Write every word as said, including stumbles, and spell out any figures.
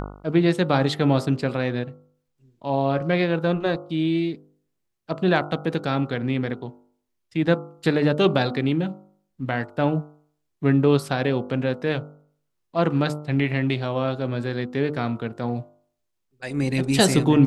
अभी जैसे बारिश का मौसम चल रहा है इधर, और मैं क्या करता हूँ ना कि अपने लैपटॉप पे तो काम करनी है मेरे को, सीधा चले जाता हूँ बालकनी में, बैठता हूँ, विंडोज सारे ओपन रहते हैं, और मस्त ठंडी ठंडी हवा का मज़े लेते हुए काम करता हूँ। भाई मेरे भी अच्छा सेम है। सुकून